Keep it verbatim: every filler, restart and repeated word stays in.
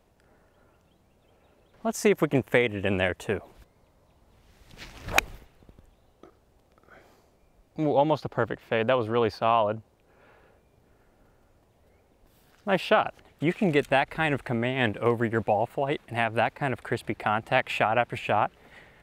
Let's see if we can fade it in there too. Ooh, almost a perfect fade. That was really solid. Nice shot. You can get that kind of command over your ball flight and have that kind of crispy contact shot after shot.